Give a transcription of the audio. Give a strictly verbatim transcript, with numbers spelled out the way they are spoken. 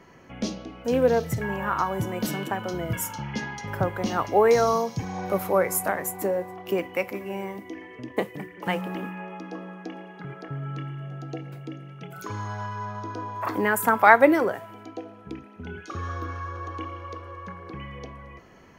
Leave it up to me. I always make some type of mess. Coconut oil before it starts to get thick again, like me. And now it's time for our vanilla.